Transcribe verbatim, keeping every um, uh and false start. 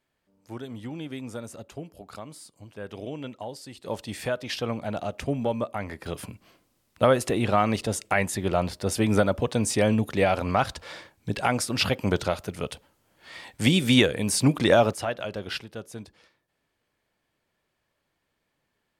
wurde im Juni wegen seines Atomprogramms und der drohenden Aussicht auf die Fertigstellung einer Atombombe angegriffen. Dabei ist der Iran nicht das einzige Land, das wegen seiner potenziellen nuklearen Macht mit Angst und Schrecken betrachtet wird. Wie wir ins nukleare Zeitalter geschlittert sind,